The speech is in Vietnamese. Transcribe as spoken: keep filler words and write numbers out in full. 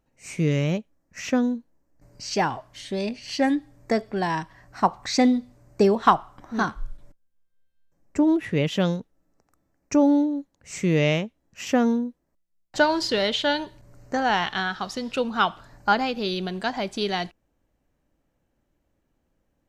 Xuế sinh.小学生tức là học sinh tiểu học. Ừ. Ha. Trung xuế sinh. Trung xuế sinh. Trung xuế sinh tức là à, học sinh trung học. Ở đây thì mình có thể chia là